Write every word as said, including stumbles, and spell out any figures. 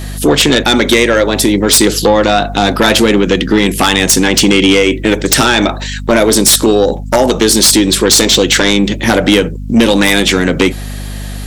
fortunate. I'm a Gator. I went to the University of Florida, uh, graduated with a degree in finance in nineteen eighty-eight. And at the time when I was in school, all the business students were essentially trained how to be a middle manager in a big